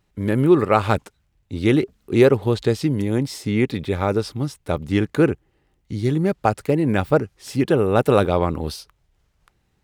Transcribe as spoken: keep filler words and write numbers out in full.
مےٚ میول راحت ییٚلہ ایر ہوسٹسہ میٲنۍ سیٹ جہازس منٛز تبدیل کٔر ییٚلہ مےٚ پتہٕ کنہ نفر سیٹہ لتہٕ لگاوان اوس۔